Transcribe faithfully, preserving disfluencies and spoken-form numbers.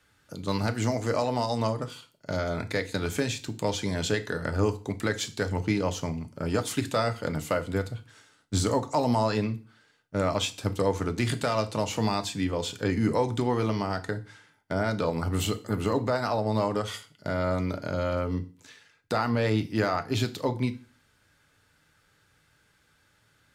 Dan heb je ze ongeveer allemaal al nodig. Uh, dan kijk je naar defensietoepassingen en zeker een heel complexe technologie als zo'n uh, jachtvliegtuig en F vijfendertig. Dat zit er ook allemaal in. Uh, als je het hebt over de digitale transformatie die we als E U ook door willen maken, uh, dan hebben ze, hebben ze ook bijna allemaal nodig. En uh, daarmee ja, is het ook niet